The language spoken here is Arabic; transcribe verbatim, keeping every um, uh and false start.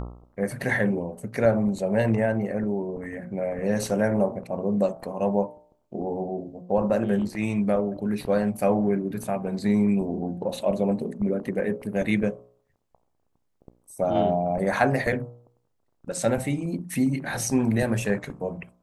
هي فكرة حلوة، فكرة من زمان يعني. قالوا احنا يا سلام لو كانت عربيات بقى الكهرباء، وحوار بقى البنزين بقى، وكل شوية نفول وتدفع بنزين، وبأسعار زي ما انت قلت دلوقتي بقت غريبة. امم فهي حل حلو. بس أنا في في حاسس إن ليها مشاكل برضه.